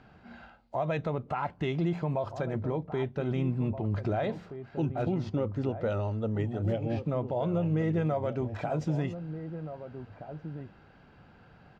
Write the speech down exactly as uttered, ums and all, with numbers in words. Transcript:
arbeitet aber tagtäglich und macht seinen Blog peter linden punkt live. Und also pusht noch ein bisschen bei anderen Medien. Pusht noch bei anderen Medien, aber du kannst es nicht.